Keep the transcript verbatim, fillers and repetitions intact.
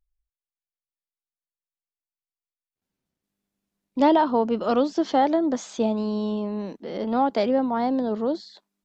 لا لا هو بيبقى رز فعلا، بس يعني نوع تقريبا معين من الرز،